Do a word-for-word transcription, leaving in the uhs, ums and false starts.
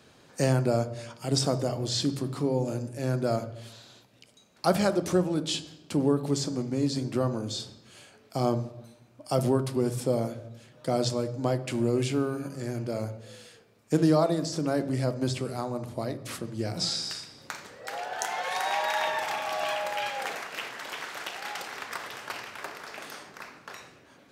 And uh, I just thought that was super cool. And, and uh, I've had the privilege to work with some amazing drummers. Um, I've worked with uh, guys like Mike DeRozier, and uh, in the audience tonight we have Mister Alan White from Yes.